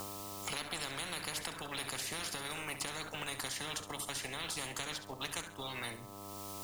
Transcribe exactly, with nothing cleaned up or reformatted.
Ràpidament aquesta publicació esdevé un mitjà de comunicació dels professionals i encara es publica actualment.